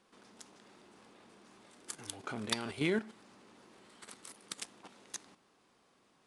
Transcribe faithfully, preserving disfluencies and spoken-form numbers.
And we'll come down here.